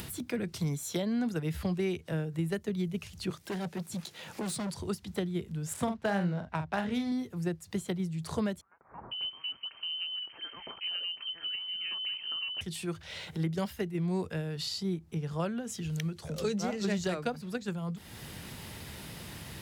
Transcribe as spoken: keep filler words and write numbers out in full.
psychologue clinicienne. Vous avez fondé euh, des ateliers d'écriture thérapeutique au centre hospitalier de Sainte-Anne à Paris. Vous êtes spécialiste du traumatisme. Les bienfaits des mots euh, chez Erol, si je ne me trompe Odile pas. Odile Jacob. C'est pour ça que j'avais un doute.